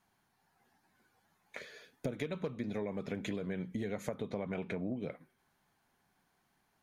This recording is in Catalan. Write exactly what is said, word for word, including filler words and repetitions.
Per què no pot vindre l'home tranquil·lament i agafar tota la mel que vulga?